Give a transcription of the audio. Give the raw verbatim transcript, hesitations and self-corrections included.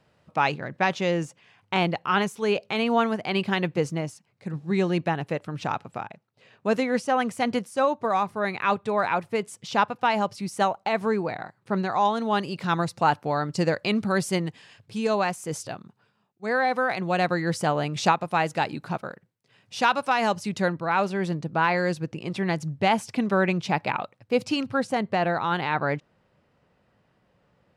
buy here at Betches. And honestly, anyone with any kind of business could really benefit from Shopify. Whether you're selling scented soap or offering outdoor outfits, Shopify helps you sell everywhere, from their all-in-one e-commerce platform to their in-person P O S system. Wherever and whatever you're selling, Shopify's got you covered. Shopify helps you turn browsers into buyers with the internet's best converting checkout, fifteen percent better on average.